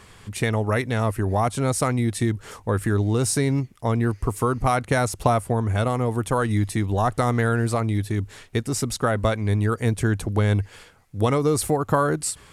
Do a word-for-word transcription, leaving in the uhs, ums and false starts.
channel right now. If you're watching us on YouTube or if you're listening on your preferred podcast platform, head on over to our YouTube, Locked On Mariners on YouTube, hit the subscribe button, and you're entered to win one of those four cards